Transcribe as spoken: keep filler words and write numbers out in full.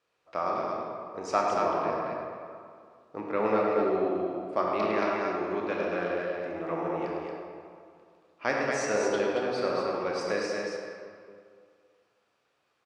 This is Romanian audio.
tal, în satul mare, împreună cu familia, cu rudele mele din România. Haideți să începem să vă povestesc